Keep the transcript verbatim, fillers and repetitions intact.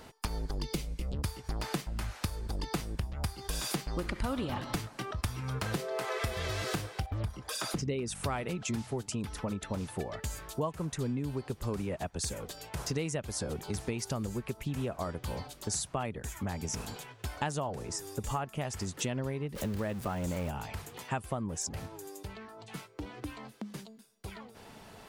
Wikipedia. Today is Friday, June fourteenth, twenty twenty-four. Welcome to a new Wikipedia episode. Today's episode is based on the Wikipedia article, The Spider Magazine. As always, the podcast is generated and read by an A I. Have fun listening.